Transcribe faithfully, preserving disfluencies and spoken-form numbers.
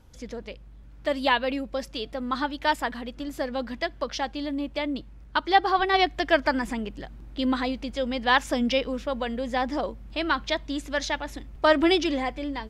उपस्थित होते। तर यावेळी उपस्थित महाविकास आघाडीतील सर्व घटक पक्षातील नेत्यांनी आपल्या भावना व्यक्त करताना सांगितलं की महायुतीचे उमेदवार संजय उर्फ बंडू जाधव हे मागच्या तीस वर्षापासून परभणी जिल्ह्यातील